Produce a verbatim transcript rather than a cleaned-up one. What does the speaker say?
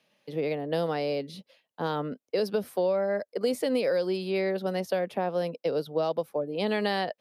is what you're gonna know my age. Um, it was before at least in the early years when they started traveling, it was well before the internet,